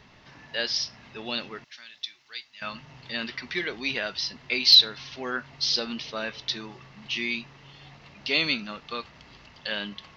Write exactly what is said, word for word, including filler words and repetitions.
That's the one that we're trying to do right now. And the computer that we have is an Acer four seven five two G gaming notebook, and